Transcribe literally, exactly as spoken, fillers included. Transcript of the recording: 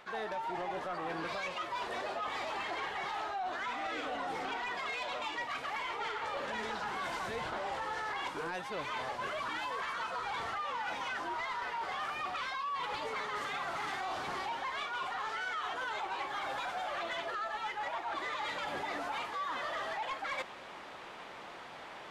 Đây là phù hợp với sao để được không? Hai số.